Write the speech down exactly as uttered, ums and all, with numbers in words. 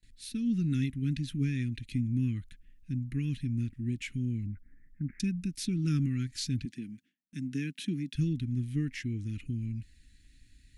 So the knight went his way unto King Mark, and brought him that rich horn, and said that Sir Lamorak sent it him, and thereto he told him the virtue of that horn.